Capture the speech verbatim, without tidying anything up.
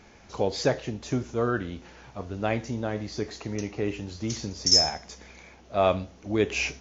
called Section two thirty of the nineteen ninety-six Communications Decency Act, um, which